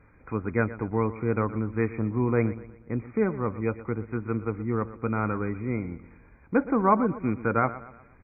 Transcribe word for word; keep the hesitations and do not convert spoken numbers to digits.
It was against the World Trade Organization ruling in favor of U S criticisms of Europe's banana regime. Mister Robinson said after